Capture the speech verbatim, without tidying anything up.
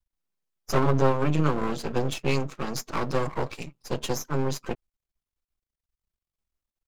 Some of the original rules eventually influenced outdoor hockey, such as unrestricted